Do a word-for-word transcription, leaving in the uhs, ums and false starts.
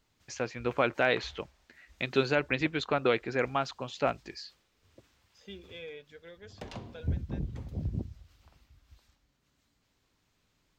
está haciendo falta esto. Entonces al principio es cuando hay que ser más constantes. Sí, eh, yo creo que estoy totalmente